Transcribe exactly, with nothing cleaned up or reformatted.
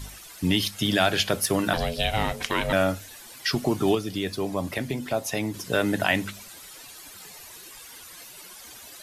nicht die Ladestation, also jede kleine Schuko-Dose, die jetzt irgendwo am Campingplatz hängt, äh, mit ein.